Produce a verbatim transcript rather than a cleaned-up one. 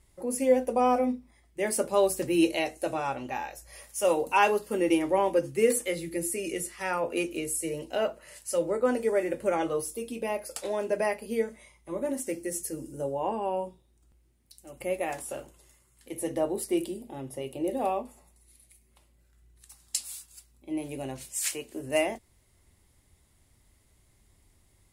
circles here at the bottom, they're supposed to be at the bottom, guys. So I was putting it in wrong, but this, as you can see, is how it is sitting up. So we're going to get ready to put our little sticky backs on the back here, and we're going to stick this to the wall. Okay, guys, so it's a double sticky. I'm taking it off. And then you're going to stick that.